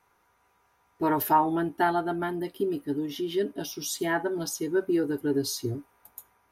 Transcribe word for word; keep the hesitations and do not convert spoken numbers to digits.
Però fa augmentar la demanda química d'oxigen associada amb la seva biodegradació.